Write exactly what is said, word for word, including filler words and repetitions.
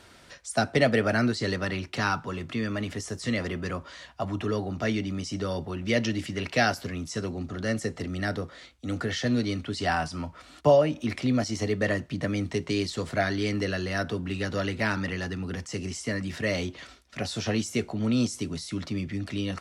Sta appena preparandosi a levare il capo, le prime manifestazioni avrebbero avuto luogo un paio di mesi dopo. Il viaggio di Fidel Castro, iniziato con prudenza, è terminato in un crescendo di entusiasmo. Poi il clima si sarebbe rapidamente teso fra Allende, l'alleato obbligato alle Camere, e la Democrazia Cristiana di Frei, fra socialisti e comunisti, questi ultimi più inclini al